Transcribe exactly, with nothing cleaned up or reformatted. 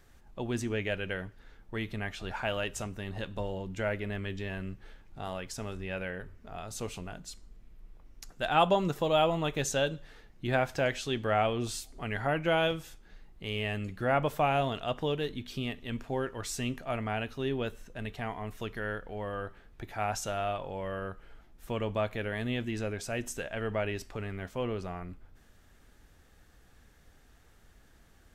a WYSIWYG editor where you can actually highlight something, hit bold, drag an image in, uh, like some of the other uh, social nets. The album, the photo album, like I said, you have to actually browse on your hard drive and grab a file and upload it. You can't import or sync automatically with an account on Flickr or Picasa or PhotoBucket or any of these other sites that everybody is putting their photos on.